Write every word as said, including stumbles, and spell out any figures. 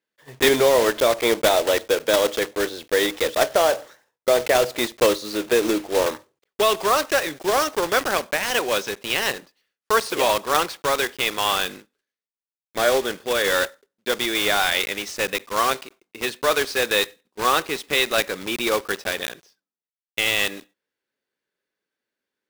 You know, Nora, we're talking about, like, the Belichick versus Brady camps. I thought Gronkowski's post was a bit lukewarm. Well, Gronk, Gronk, remember how bad it was at the end. First of yeah. all, Gronk's brother came on, my old employer, W E I, and he said that Gronk, his brother said that Gronk is paid like a mediocre tight end. And